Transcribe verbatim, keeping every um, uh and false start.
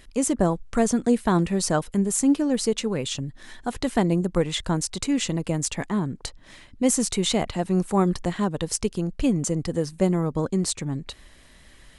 Isabel presently found herself in the singular situation of defending the British Constitution against her aunt, Missus Touchett having formed the habit of sticking pins into this venerable instrument.